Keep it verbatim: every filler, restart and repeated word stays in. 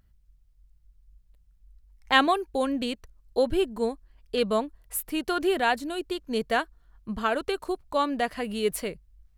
এমন পণ্ডিত, অভিজ্ঞ এবং স্থিতধী রাজনৈতিক নেতা ভারতে খুব কম দেখা গিয়েছে